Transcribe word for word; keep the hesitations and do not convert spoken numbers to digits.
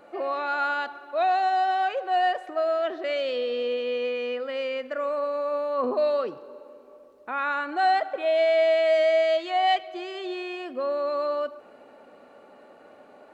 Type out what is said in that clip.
От ой не служили другой, а на третий год